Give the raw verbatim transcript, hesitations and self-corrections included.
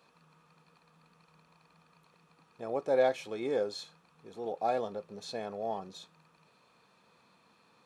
Now what that actually is, is a little island up in the San Juans.